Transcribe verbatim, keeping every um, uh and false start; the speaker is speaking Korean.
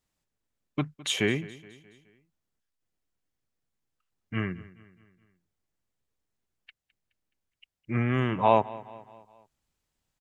그치? 음, 음, 아,